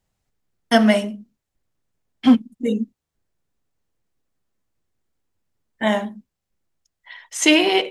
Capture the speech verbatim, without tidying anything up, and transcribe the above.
Também. Sim. É. Se